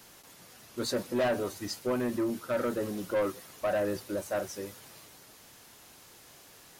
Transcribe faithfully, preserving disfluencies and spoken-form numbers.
Los empleados disponen de un carro de minigolf para desplazarse.